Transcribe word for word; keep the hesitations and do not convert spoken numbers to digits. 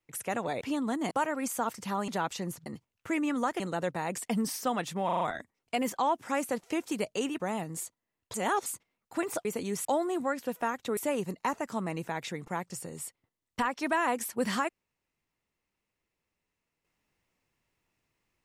Getaway, European linen, buttery soft Italian options, and premium luggage and leather bags, and so much more. And is all priced at fifty to eighty brands. Plus, Quince that use only works with factory safe and ethical manufacturing practices. Pack your bags with high